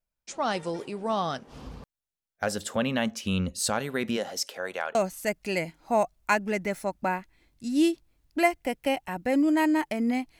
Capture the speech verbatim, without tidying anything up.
rival Iran. As of twenty nineteen, Saudi Arabia has carried out